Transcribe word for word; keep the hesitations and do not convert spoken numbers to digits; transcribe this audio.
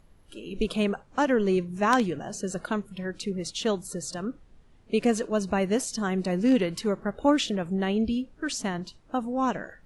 became utterly valueless as a comforter to his chilled system, because it was by this time diluted to a proportion of ninety percent of water.